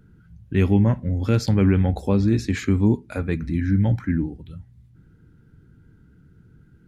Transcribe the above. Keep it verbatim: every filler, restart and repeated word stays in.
Les Romains ont vraisemblablement croisé ces chevaux avec des juments plus lourdes.